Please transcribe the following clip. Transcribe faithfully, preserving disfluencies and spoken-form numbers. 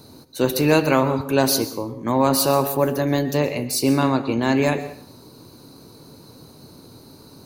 Su estilo de trabajo es clásico, no basado fuertemente en cima maquinaria.